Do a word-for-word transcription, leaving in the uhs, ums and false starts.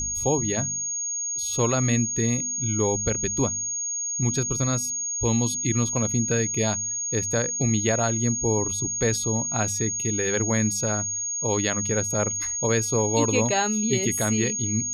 fobia solamente lo perpetúa. Muchas personas podemos irnos con la finta de que ah, este, humillar a alguien por su peso hace que le dé vergüenza o ya no quiera estar obeso o gordo. Y que cambie. Y que cambie. Sí. Y